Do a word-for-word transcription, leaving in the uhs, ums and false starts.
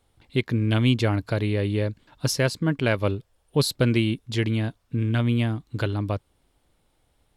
ਇੱਕ ਨਵੀਂ ਜਾਣਕਾਰੀ ਆਈ ਹੈ। ਅਸੈਸਮੈਂਟ ਲੈਵਲ ਉਸ ਸੰਬੰਧੀ ਜਿਹੜੀਆਂ ਨਵੀਆਂ ਗੱਲਾਂ ਬਾਤ